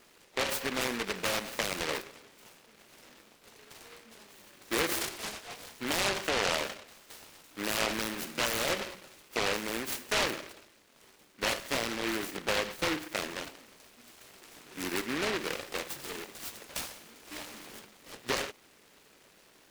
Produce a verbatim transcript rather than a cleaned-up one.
What's the name of the Bond family? Yes? Malfoy. Mal means bad, Foy means fight. That family is the bad faith family. You didn't know that.